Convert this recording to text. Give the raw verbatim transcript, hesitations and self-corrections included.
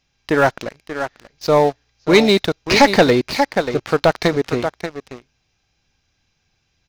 directly. Directly. So, so we need to calculate, need to calculate the productivity. productivity.